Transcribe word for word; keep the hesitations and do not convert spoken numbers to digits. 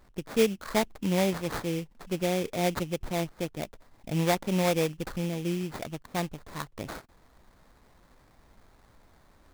The kid crept noiselessly to the very edge of the pear thicket and reconnoitered between the leaves of a clump of cactus.